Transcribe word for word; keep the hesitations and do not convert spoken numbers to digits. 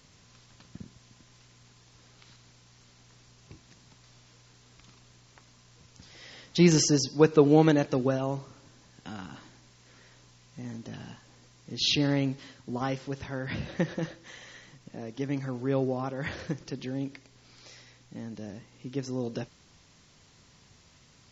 Jesus is with the woman at the well uh, and uh, is sharing life with her, uh, giving her real water to drink. And uh, he gives a little definition.